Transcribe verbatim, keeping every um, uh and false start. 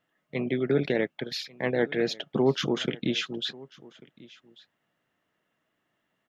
individual characters and addressed broad social issues.